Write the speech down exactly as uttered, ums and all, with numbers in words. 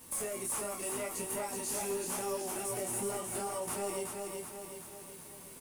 Tell you something that you probably should know. That's that slum dog, baby.